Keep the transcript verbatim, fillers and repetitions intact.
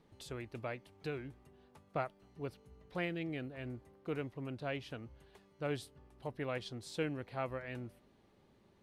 to eat the bait do, but with planning and, and good implementation, those populations soon recover and